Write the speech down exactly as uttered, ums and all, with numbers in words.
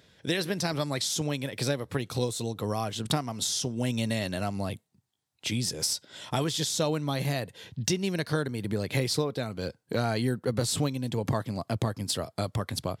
There's been times I'm like swinging it because I have a pretty close little garage. There's time I'm swinging in and I'm like, Jesus. I was just so in my head. Didn't even occur to me to be like, hey, slow it down a bit. Uh, you're about swinging into a parking lot, a parking, stro- a parking spot.